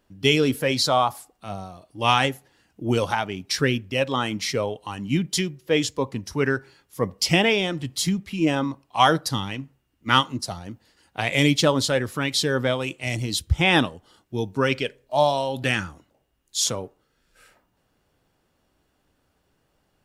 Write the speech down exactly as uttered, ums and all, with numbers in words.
Daily Face-Off uh, Live. We'll have a trade deadline show on YouTube, Facebook, and Twitter from ten a.m. to two p.m. our time, Mountain Time. Uh, N H L insider Frank Saravelli and his panel will break it all down. So